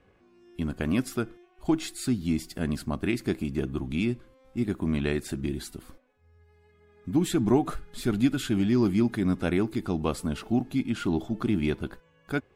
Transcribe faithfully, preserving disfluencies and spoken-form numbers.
И, наконец-то, хочется есть, а не смотреть, как едят другие и как умиляется Берестов. Дуся Брок сердито шевелила вилкой на тарелке колбасной шкурки и шелуху креветок, как